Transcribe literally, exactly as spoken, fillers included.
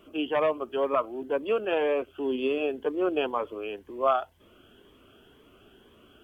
ဒီချတော့မပြောတတ်ဘူးတမျိုးနယ်ဆိုရင်တမျိုးနယ်မှာဆိုရင်သူက